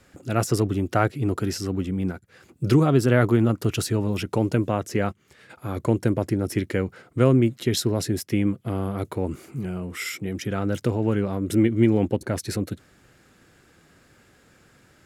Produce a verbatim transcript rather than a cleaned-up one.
raz sa zobudím tak, inokedy sa zobudím inak. Druhá vec, reagujem na to, čo si hovoril, že kontemplácia a kontemplatívna cirkev. Veľmi tiež súhlasím s tým, ako ja už neviem, či Ráner to hovoril a v minulom podcaste som to